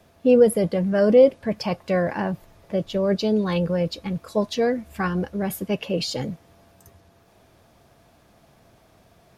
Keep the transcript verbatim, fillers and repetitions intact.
He was a devoted protector of the Georgian language and culture from Russification.